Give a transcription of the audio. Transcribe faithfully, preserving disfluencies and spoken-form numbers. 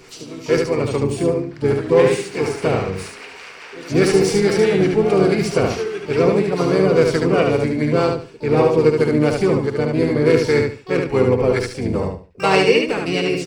es por la solución de dos estados. Y ese sigue siendo mi punto de vista. Es la única manera de asegurar la dignidad y la autodeterminación que también merece el pueblo palestino. Biden también